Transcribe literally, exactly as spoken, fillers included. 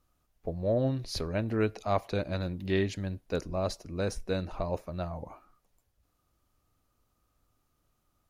Pomone surrendered after an engagement that lasted less than half an hour.